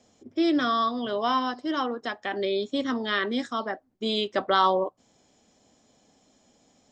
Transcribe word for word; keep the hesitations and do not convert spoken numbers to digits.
พี่น้องหรือว่าที่เรารู้จักกันในที่ทำงานที่เขาแบบดีกับเรา